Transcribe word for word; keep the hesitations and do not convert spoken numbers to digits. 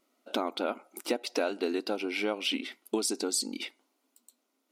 Atlanta, capitale de l'État de Géorgie, aux États-Unis.